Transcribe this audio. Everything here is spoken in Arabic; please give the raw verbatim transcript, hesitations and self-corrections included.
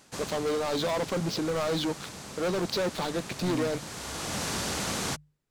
اطعم اللي انا عايزه، اعرف البس اللي انا عايزه. الرياضه بتساعد في حاجات كتير يعني.